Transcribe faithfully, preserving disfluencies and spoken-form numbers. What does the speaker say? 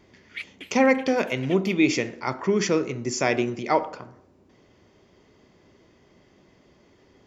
Character and motivation are crucial in deciding the outcome.